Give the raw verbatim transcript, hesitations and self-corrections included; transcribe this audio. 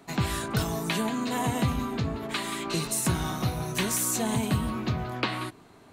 Call your name, it's all the same.